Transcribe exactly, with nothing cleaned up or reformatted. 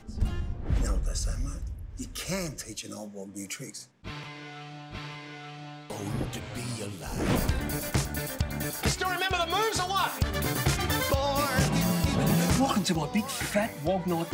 You know what that's saying, man? You can't teach an old boy new tricks. Born to be alive. Still remember the moves or what? Born. Welcome to my big fat wog night.